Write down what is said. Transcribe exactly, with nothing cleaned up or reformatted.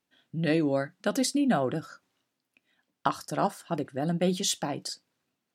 Nee hoor, dat is niet nodig. Achteraf had ik wel een beetje spijt.